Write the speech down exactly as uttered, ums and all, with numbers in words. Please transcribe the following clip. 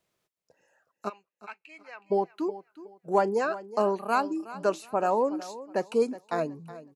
Amb aquella moto guanyà el Ral·li dels Faraons d'aquell any.